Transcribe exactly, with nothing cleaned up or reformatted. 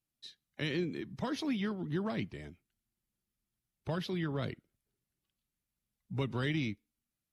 And partially, you're you're right, Dan. Partially, you're right. But Brady,